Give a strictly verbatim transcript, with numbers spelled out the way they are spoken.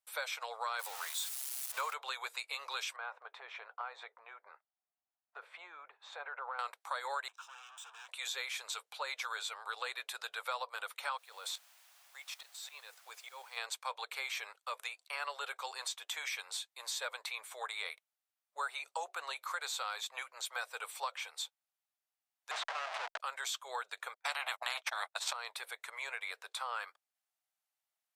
professional rivalries, notably with the English mathematician Isaac Newton. The feud centered around priority claims and accusations of plagiarism related to the development of calculus, reached its zenith with Johann's publication of the Analytical Institutions in seventeen forty-eight, where he openly criticized Newton's method of fluxions. This conflict underscored the competitive nature of the scientific community at the time.